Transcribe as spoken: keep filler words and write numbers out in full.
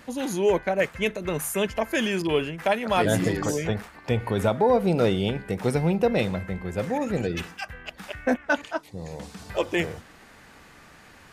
O Zuzu, a carequinha tá dançante, tá feliz hoje, hein? Tá animado é, esse tem, Zuzu, tem, tem coisa boa vindo aí, hein? Tem coisa ruim também, mas tem coisa boa vindo aí. Oh, Eu tenho...